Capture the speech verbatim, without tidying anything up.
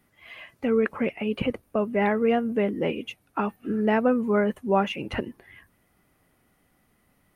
The recreated Bavarian village of Leavenworth, Washington.